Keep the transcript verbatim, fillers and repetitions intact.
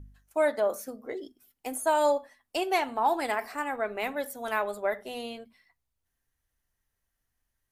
for adults who grieve. And so in that moment, I kind of remembered to when I was working